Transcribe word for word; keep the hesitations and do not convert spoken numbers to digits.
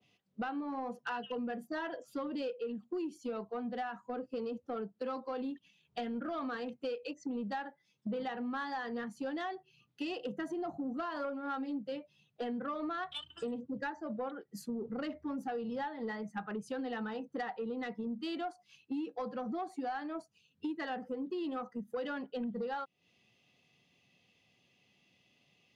Vamos a conversar sobre el juicio contra Jorge Néstor Trócoli en Roma, este exmilitar de la Armada Nacional que está siendo juzgado nuevamente en Roma, en este caso por su responsabilidad en la desaparición de la maestra Elena Quinteros y otros dos ciudadanos ítalo-argentinos que fueron entregados